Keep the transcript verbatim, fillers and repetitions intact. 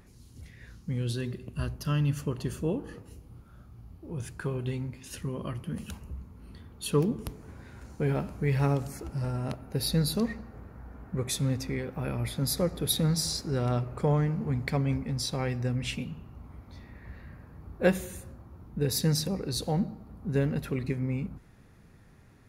I'm using a Tiny forty-four with coding through Arduino. So we have, we have uh, the sensor, proximity I R sensor, to sense the coin when coming inside the machine. If the sensor is on, then it will give me